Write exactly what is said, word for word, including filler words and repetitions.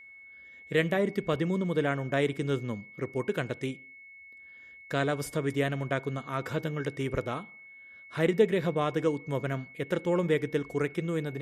രണ്ടായിരത്തി പതിമൂന്ന് മുതലാണ് ഉണ്ടായിരിക്കുന്നതെന്നും റിപ്പോർട്ട് കണ്ടെത്തി. കാലാവസ്ഥാ വ്യതിയാനമുണ്ടാക്കുന്ന ആഘാതങ്ങളുടെ തീവ്രത, ഹരിതഗ്രഹ വാതക ഉദ്വമനം എത്രത്തോളം വേഗത്തിൽ കുറയ്ക്കുന്നു എന്നതിനെ